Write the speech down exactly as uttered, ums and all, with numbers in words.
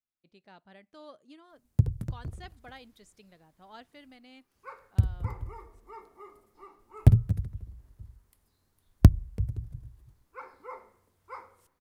बेटी का अपहरण, तो यू नो कॉन्सेप्ट बड़ा इंटरेस्टिंग लगा था। और फिर मैंने